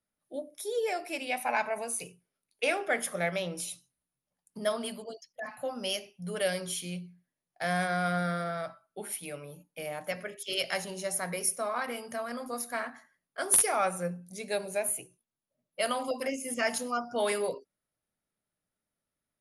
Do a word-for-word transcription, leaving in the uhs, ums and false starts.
O que eu queria falar para você? Eu, particularmente, não ligo muito para comer durante, hã, o filme. Eh, até porque a gente já sabe a história, então eu não vou ficar ansiosa, digamos assim. Eu não vou precisar de um apoio